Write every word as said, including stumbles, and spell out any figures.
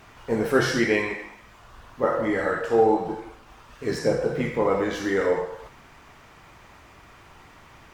In the first reading, what we are told is that the people of Israel